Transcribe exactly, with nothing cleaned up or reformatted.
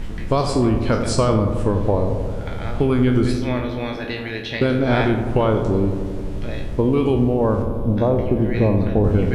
Vasily kept silent for a while, uh, pulling at his... This was one of those ones I didn't really change. Then added quietly, but a little more, and Vasily turned for him.